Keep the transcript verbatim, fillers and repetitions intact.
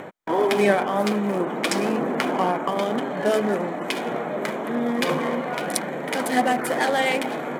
We are on the move. We are on the move. Mm-hmm. About to head back to L A.